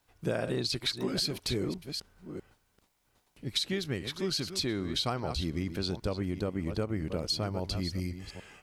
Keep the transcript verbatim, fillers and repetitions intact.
that is exclusive to, excuse me, exclusive to SimulTV. Visit w w w dot simul t v